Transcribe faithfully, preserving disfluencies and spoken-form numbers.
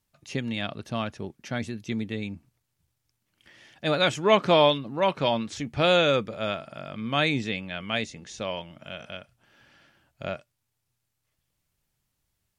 Chimney out of the title. Changed it to Jimmy Dean. Anyway, that's Rock On, Rock On. Superb, uh, amazing, amazing song. Uh, uh,